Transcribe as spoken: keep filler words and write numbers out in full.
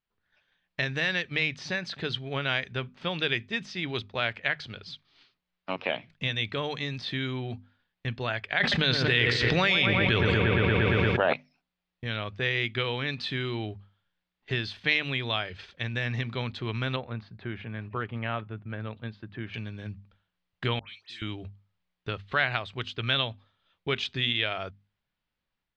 And then it made sense because when I the film that I did see was Black Xmas. Okay. And they go into in Black Xmas, they explain Billy. Right. You know, they go into his family life and then him going to a mental institution and breaking out of the mental institution and then going to the frat house, which the mental, which the uh,